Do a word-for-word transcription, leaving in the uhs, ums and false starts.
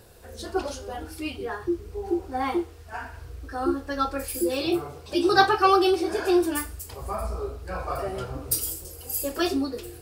Você pegou seu perfil? Já. Né? Então eu vou pegar o perfil dele. Tem que mudar pra Calma Game cento e oitenta, né? É. Depois muda.